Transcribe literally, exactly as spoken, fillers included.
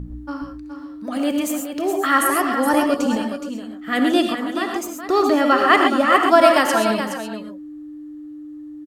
मैले त्यस्तो आशा गरेको थिइनँ। हामीले घरमा त्यस्तो व्यवहार याद गरेका छैनौँ।